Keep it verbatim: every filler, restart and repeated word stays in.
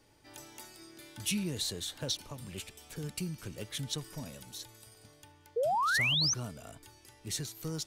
G S S has published thirteen collections of poems. Samagana is his first